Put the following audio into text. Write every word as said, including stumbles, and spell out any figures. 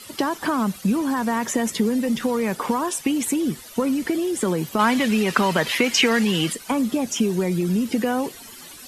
dot com, you'll have access to inventory across B C, where you can easily find a vehicle that fits your needs and gets you where you need to go